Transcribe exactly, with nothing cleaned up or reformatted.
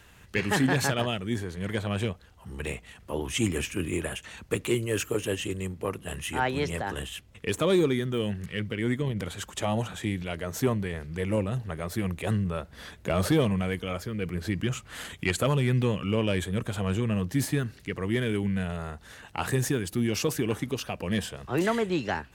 Perusillas a la mar, dice, señor Casamayor. Hombre, pausillas, tú dirás, pequeñas cosas sin importancia. Ahí está. Estaba yo leyendo el periódico mientras escuchábamos así la canción de, de Lola, una canción que anda, canción, una declaración de principios, y estaba leyendo Lola y señor Casamayor una noticia que proviene de una agencia de estudios sociológicos japonesa. Hoy no me diga.